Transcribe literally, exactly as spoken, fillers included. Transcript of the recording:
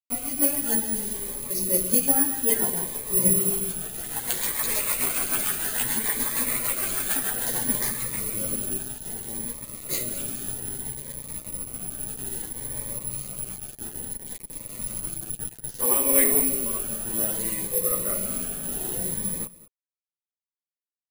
Kita adalah presiden kita yang ada. Assalamualaikum warahmatullahi wabarakatuh.